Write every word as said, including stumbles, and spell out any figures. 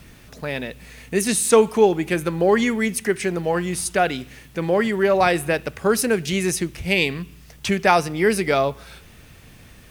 planet. This is so cool because the more you read Scripture and the more you study, the more you realize that the person of Jesus who came two thousand years ago